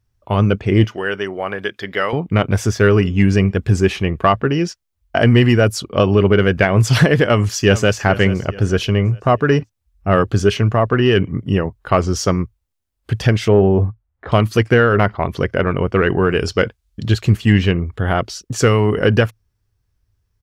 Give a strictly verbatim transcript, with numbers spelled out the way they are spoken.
on the page where they wanted it to go, not necessarily using the positioning properties. And maybe that's a little bit of a downside of C S S having C S S, a positioning yes. property or a position property. It, you know, causes some potential conflict there, or not conflict. I don't know what the right word is, but just confusion perhaps. So uh, definitely